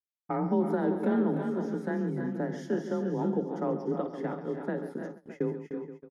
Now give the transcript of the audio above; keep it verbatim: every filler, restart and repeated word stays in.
而后在干隆四十三年，在士绅王拱照主导下又再次重修。